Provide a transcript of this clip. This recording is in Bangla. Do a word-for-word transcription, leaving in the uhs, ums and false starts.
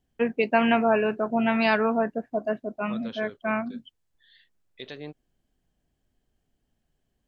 পেতাম না ভালো, তখন আমি আরো হয়তো হতাশ হতাম। হতাশ এটা হয়ে একটা পড়তে। এটা কিন্তু